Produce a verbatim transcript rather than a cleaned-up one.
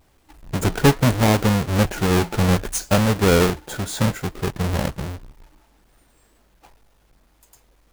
The Copenhagen Metro connects Amager to central Copenhagen.